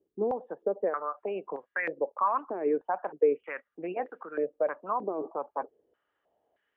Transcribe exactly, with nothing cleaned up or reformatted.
Mūsu sociālo tīklu Facebook kontā jūs atradīsiet vietu, kuru jūs varat nobalsot par